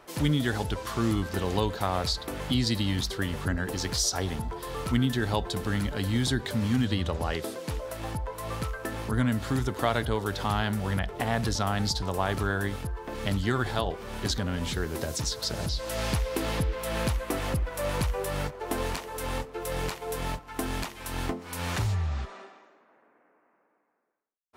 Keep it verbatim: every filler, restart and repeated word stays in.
We need your help to prove that a low-cost, easy-to-use three D printer is exciting. We need your help to bring a user community to life. We're going to improve the product over time, we're going to add designs to the library, and your help is going to ensure that that's a success.